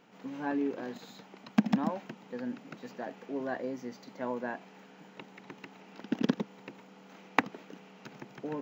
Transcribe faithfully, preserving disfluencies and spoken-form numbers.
value as null. Doesn't just that all that is is to tell that all